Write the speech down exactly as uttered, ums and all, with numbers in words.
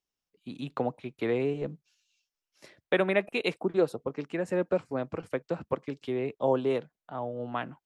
y, y como que quiere, pero mira que es curioso, porque él quiere hacer el perfume perfecto, es porque él quiere oler a un humano.